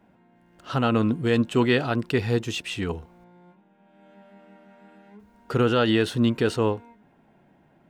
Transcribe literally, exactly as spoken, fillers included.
하나는 왼쪽에 앉게 해 주십시오. 그러자 예수님께서